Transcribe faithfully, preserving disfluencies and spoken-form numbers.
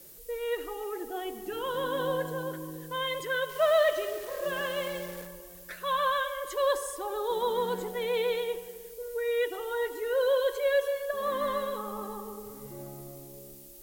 Behold thy daughter and her virgin train come to salute thee with all duties long.